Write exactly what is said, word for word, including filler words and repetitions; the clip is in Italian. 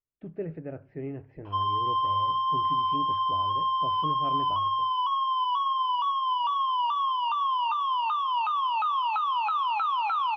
Tutte le federazioni nazionali europee con più di cinque squadre possono farne parte.